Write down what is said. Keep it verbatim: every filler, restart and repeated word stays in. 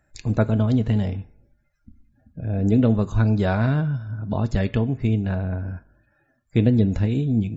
Ông ta có nói như thế này: à, những động vật hoang dã bỏ chạy trốn khi là khi nó nhìn thấy những